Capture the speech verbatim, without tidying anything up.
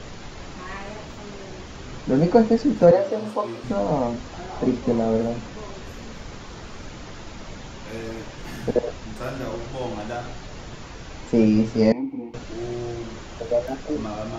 Lo único es que su historia es un poquito triste, la verdad. Eh, Pero... Sí, siempre. Uh,